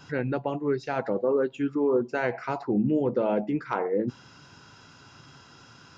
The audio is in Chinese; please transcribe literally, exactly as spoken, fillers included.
人的帮助下找到了居住在卡土木的丁卡人。